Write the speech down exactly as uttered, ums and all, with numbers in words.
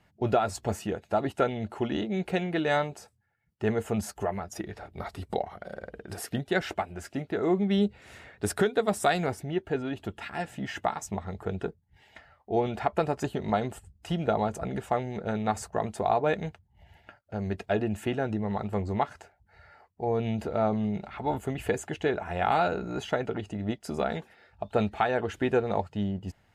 Und da ist es passiert. Da habe ich dann einen Kollegen kennengelernt, der mir von Scrum erzählt hat. Und dachte ich, boah, das klingt ja spannend. Das klingt ja irgendwie, das könnte was sein, was mir persönlich total viel Spaß machen könnte. Und habe dann tatsächlich mit meinem Team damals angefangen, nach Scrum zu arbeiten. Mit all den Fehlern, die man am Anfang so macht. Und ähm, habe aber für mich festgestellt, ah ja, das scheint der richtige Weg zu sein. Habe dann ein paar Jahre später dann auch die, die